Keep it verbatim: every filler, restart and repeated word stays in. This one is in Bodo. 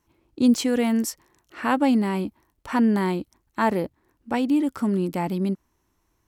इन्सुरेन्स, हा बायनाय, फाननाय आरो बायदि रोखोमनि दारिमिन।